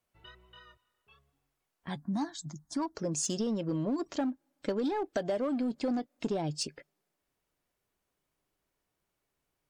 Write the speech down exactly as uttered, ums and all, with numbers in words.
Однажды теплым сиреневым утром ковылял по дороге утенок Крячик.